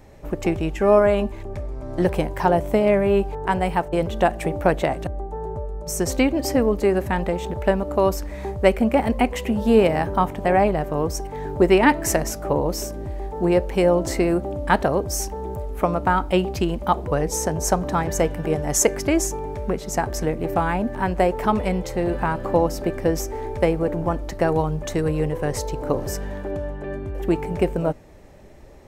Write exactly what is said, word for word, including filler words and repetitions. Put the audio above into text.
for two D drawing, looking at colour theory, and they have the introductory project. So students who will do the Foundation Diploma course, they can get an extra year after their A-levels. With the Access course, we appeal to adults from about eighteen upwards, and sometimes they can be in their sixties, which is absolutely fine, and they come into our course because they would want to go on to a university course. We can give them a